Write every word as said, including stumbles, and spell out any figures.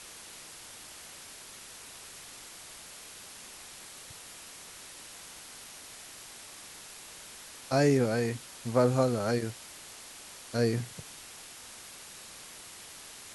ايوه ايوه، فالهالا، ايوه ايوه.